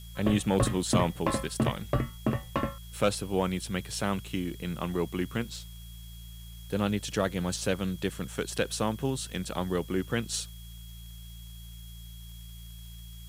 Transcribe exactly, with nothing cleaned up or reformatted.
and use multiple samples this time. First of all, I need to make a sound cue in Unreal Blueprints. Then I need to drag in my seven different footstep samples into Unreal Blueprints.